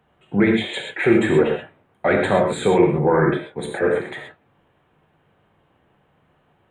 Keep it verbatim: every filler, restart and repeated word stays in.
reached true to it, I thought the soul of the world was perfect.